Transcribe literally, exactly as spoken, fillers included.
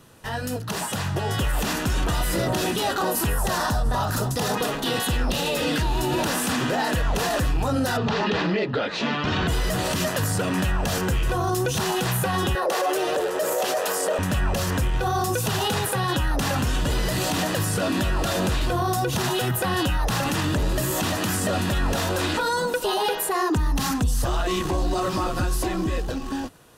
Sahip olar makan sen